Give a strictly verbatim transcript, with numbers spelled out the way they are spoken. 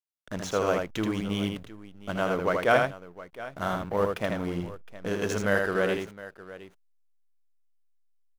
And so, like, do we need another white guy, um, or can we? Is America ready?